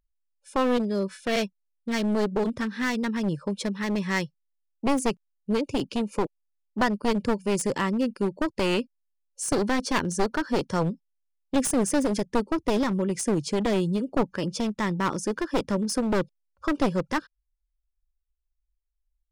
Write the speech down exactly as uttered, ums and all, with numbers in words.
Foreigner Fair, ngày mười bốn tháng hai năm hai nghìn không trăm hai mươi hai. Biên dịch Nguyễn Thị Kim Phụng. Bản quyền thuộc về dự án nghiên cứu quốc tế. Sự va chạm giữa các hệ thống. Lịch sử xây dựng trật tự quốc tế là một lịch sử chứa đầy những cuộc cạnh tranh tàn bạo giữa các hệ thống xung đột, không thể hợp tác.